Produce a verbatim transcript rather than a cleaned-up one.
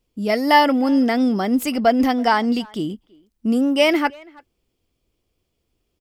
ಯಲ್ಲಾರ್ ಮುಂದ್ ನಂಗ್ ಮನ್ಸಿಗಿ ಬಂದ್ಹಂಗ ಅನ್ಲಿಕ್ಕಿ ನಿಂಗೇನ್ ಹಕ್.